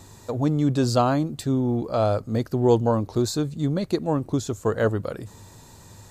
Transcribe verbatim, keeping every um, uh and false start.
When you design to uh, make the world more inclusive, you make it more inclusive for everybody.